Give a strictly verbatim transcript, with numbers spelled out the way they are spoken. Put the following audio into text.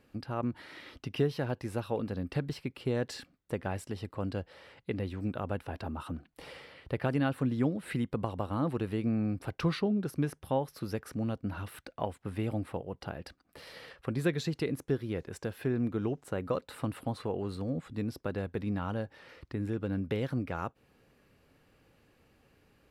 haben. Die Kirche hat die Sache unter den Teppich gekehrt. Der Geistliche konnte in der Jugendarbeit weitermachen. Der Kardinal von Lyon, Philippe Barbarin, wurde wegen Vertuschung des Missbrauchs zu sechs Monaten Haft auf Bewährung verurteilt. Von dieser Geschichte inspiriert ist der Film Gelobt sei Gott von François Ozon, für den es bei der Berlinale den Silbernen Bären gab.